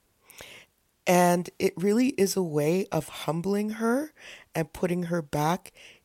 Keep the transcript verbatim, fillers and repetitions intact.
And it really is a way of humbling her and putting her back